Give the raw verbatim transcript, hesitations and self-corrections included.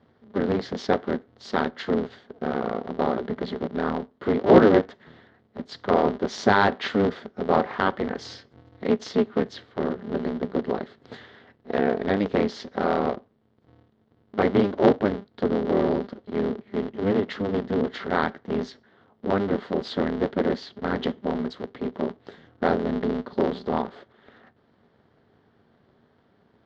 release a separate sad truth uh, about it, because you could now pre-order it. It's called The Sad Truth About Happiness, Eight Secrets for Living the Good Life. Uh, in any case, uh, by being open to the world, you, you really truly do attract these wonderful, serendipitous, magic moments with people, rather than being closed off.